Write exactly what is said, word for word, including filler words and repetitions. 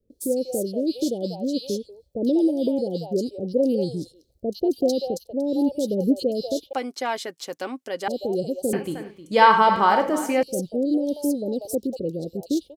सर्वेषु राज्येषु तमिळुनाडुराज्यम् अग्रणीः। तत्र च चत्वारिंशदधिक पञ्चाशत्शतं प्रजातयः सन्ति, याः भारतस्य सम्पूर्णासु वनस्पतिप्रजातिषु